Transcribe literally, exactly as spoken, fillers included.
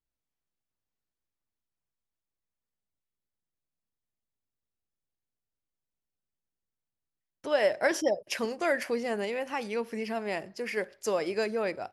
对，而且成对儿出现的，因为它一个菩提上面就是左一个右一个，